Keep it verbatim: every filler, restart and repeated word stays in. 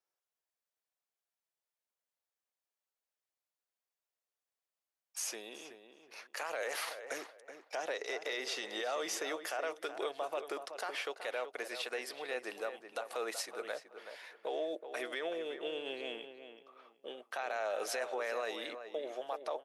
Sim. Cara, é, é- cara, é, é genial isso aí. O cara tam- amava tanto o cachorro, que era o presente da ex-mulher dele, da, da falecida, né? Ou aí vem um, um, um cara Zé Ruela aí, pô, vou matar o